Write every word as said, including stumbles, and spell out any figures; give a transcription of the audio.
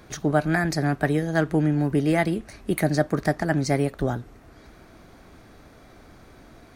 els governants en el període del boom immobiliari i que ens ha portat a la misèria actual.